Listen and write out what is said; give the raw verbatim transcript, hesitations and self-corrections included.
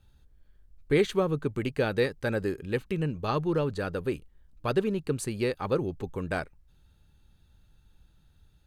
பேஷ்வாவுக்கு பிடிக்காத தனது லெஃப்டினன்ட் பாபுராவ் ஜாதவை பதவி நீக்கம் செய்ய அவர் ஒப்புக்கொண்டார்.